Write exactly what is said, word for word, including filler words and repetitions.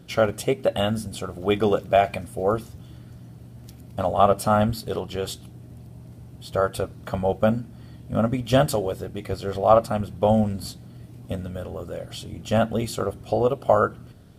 try to take the ends and sort of wiggle it back and forth, and a lot of times it'll just start to come open. You want to be gentle with it because there's a lot of times bones in the middle of there. So you gently sort of pull it apart,